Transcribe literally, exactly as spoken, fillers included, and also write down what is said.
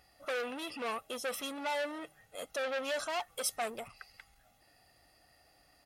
El mismo y se filma en Torrevieja, España.